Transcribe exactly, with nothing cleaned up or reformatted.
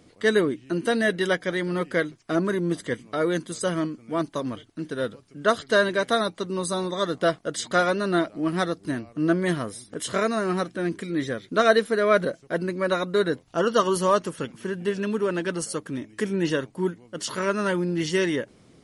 كلوي انتنا ديلا كريم نوكل امر مسكل او انت سهم وان تمر انت لا ضغط انا قطعنا تنوزان الغدته اتشقاغنا ونهار اثنين نميهاز اتشقاغنا ونهار اثنين كل نجار دا غادي في الوادا ادنك ما غدودت ارو تاخذ سوات فرق في الدير نمود وانا قد السكني كل نجار كل اتشقاغنا وين نيجيريا